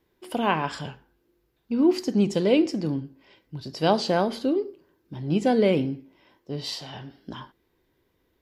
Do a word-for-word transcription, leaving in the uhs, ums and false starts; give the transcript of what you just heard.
Vragen. Je hoeft het niet alleen te doen. Je moet het wel zelf doen, maar niet alleen. Dus, uh, nou,